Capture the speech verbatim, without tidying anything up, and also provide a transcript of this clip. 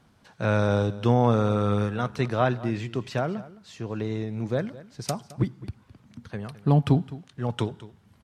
euh, dont euh, l'intégrale des Utopiales sur les nouvelles, c'est ça ? Oui. Très bien. L'Anto. L'Anto.